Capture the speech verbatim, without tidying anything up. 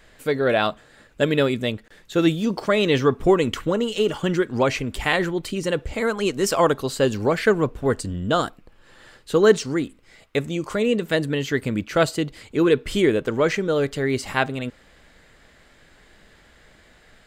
Figure it out. Let me know what you think. So the Ukraine is reporting twenty-eight hundred Russian casualties, and apparently this article says Russia reports none. So let's read. If the Ukrainian Defense Ministry can be trusted, it would appear that the Russian military is having an